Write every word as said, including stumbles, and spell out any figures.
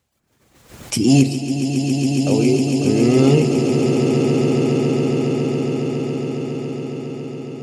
تقيل أوي.